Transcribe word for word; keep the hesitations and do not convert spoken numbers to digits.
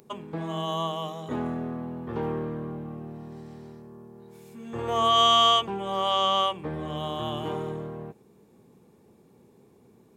Mama, Mama, Mama.